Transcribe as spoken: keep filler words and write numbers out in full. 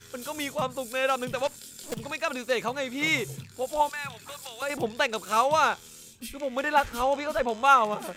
มันก็มีความสุขในระดับหนึ่งแต่ว่าผมก็ไม่กล้าปฏิเสธเขาไงพี่เพราะพ่อแม่ผมก็บอกว่าให้ผมแต่งกับเขาอะคือผมไม่ได้รักเขาพี่เข้าใจผมเปล่าอะ